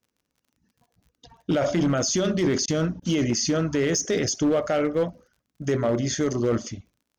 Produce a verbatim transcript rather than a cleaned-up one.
La filmación, dirección y edición de este estuvo a cargo de Mauricio Rudolphy.